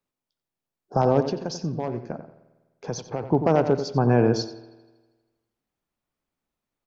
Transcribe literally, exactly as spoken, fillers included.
La lògica simbòlica, que es preocupa de totes maneres.